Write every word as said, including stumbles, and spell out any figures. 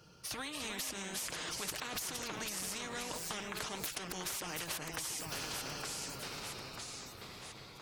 Three uses with absolutely zero uncomfortable side effects.